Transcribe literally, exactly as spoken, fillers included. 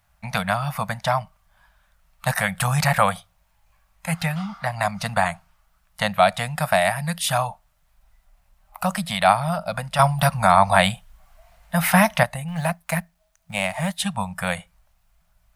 tụi nó vào bên trong. Nó gần chui ra rồi. Cái trứng đang nằm trên bàn. Trên vỏ trứng có vẻ nứt sâu. Có cái gì đó ở bên trong đang ngọ nguậy. Nó phát ra tiếng lách cách, nghe hết sức buồn cười.